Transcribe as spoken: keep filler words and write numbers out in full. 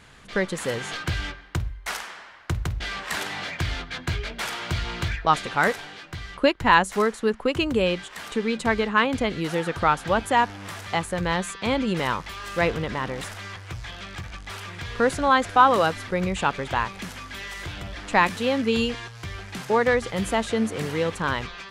Purchases. Lost a cart? QuickPass works with QuickEngage to retarget high-intent users across WhatsApp, S M S, and email, right when it matters. Personalized follow-ups bring your shoppers back. Track G M V, orders, and sessions in real time.